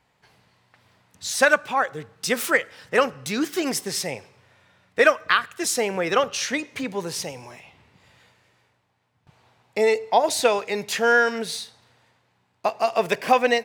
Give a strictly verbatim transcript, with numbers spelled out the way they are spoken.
Set apart. They're different. They don't do things the same. They don't act the same way. They don't treat people the same way. And it also, in terms of the covenant